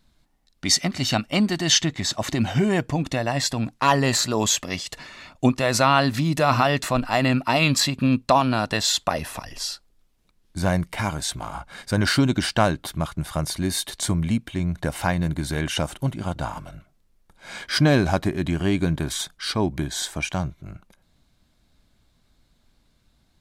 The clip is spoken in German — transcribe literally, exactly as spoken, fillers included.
bis endlich am Ende des Stückes auf dem Höhepunkt der Leistung alles losbricht und der Saal widerhallt von einem einzigen Donner des Beifalls. Sein Charisma, seine schöne Gestalt machten Franz Liszt zum Liebling der feinen Gesellschaft und ihrer Damen. Schnell hatte er die Regeln des Showbiz verstanden.